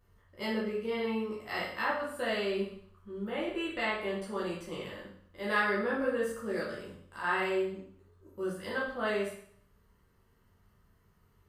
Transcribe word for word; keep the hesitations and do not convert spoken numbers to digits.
In the beginning, I, I would say maybe back in twenty ten. And I remember this clearly. I was in a place